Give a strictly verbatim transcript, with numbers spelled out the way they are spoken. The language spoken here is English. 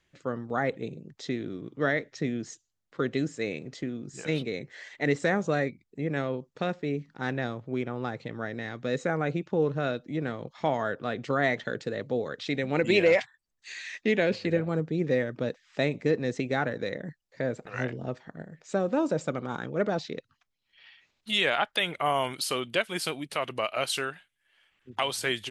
from writing to right to producing to yes. singing. And it sounds like, you know, Puffy, I know we don't like him right now, but it sounded like he pulled her, you know, hard, like dragged her to that board. She didn't want to be yeah. there. You know, she yeah. didn't want to be there, but thank goodness he got her there because right. I love her. So those are some of mine. What about you? Yeah, I think um so definitely so we talked about Usher. Mm-hmm. I would say